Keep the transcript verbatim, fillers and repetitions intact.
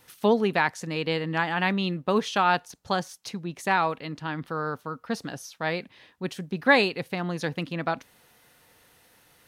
fully vaccinated. And I, and I mean both shots plus two weeks out in time for, for Christmas, right? Which would be great if families are thinking about